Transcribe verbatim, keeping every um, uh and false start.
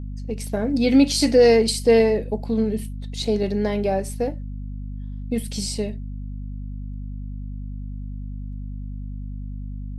seksen. yirmi kişi de işte okulun üst şeylerinden gelse. yüz kişi.